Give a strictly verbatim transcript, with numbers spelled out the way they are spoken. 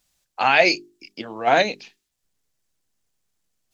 I, you're right.